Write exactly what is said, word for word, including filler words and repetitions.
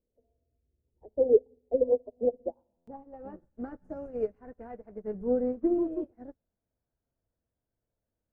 اسوي اي موقف يخدع. لا لا ما ما تسوي الحركه هذه حقت البوري.